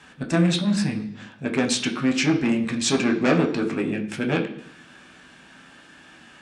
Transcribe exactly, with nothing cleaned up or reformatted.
But there is nothing against a creature being considered relatively infinite.